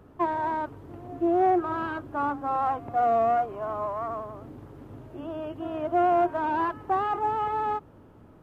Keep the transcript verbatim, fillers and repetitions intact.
힘없어서요 이 길을 갔다라